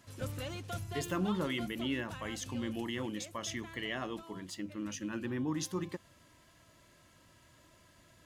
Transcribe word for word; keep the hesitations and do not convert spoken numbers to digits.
Les damos la bienvenida a País con Memoria, un espacio creado por el Centro Nacional de Memoria Histórica